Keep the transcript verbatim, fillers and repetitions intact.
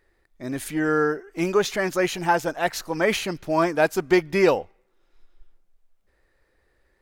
And if your English translation has an exclamation point, that's a big deal.